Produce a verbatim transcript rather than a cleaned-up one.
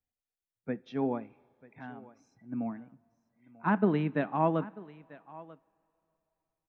but joy comes in the morning. I believe that all of